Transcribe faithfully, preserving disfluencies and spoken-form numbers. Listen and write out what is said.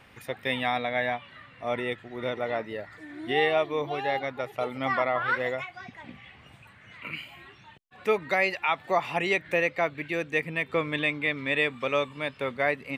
देख सकते हैं यहाँ लगाया और एक उधर लगा दिया। ये अब हो जाएगा दस साल में बड़ा हो जाएगा। तो गाइज आपको हर एक तरह का वीडियो देखने को मिलेंगे मेरे ब्लॉग में। तो गाइज